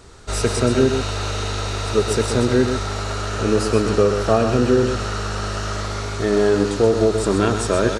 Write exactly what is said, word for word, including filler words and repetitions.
six hundred, it's about six hundred, and this one's about five hundred, and twelve volts on that side.